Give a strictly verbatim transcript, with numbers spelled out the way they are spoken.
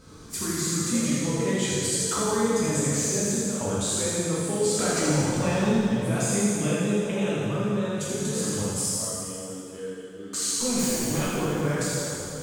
Three strategic locations, Corient has extensive knowledge spanning the full spectrum of planning, investing, lending, and money management disciplines. Exclusive network of experts.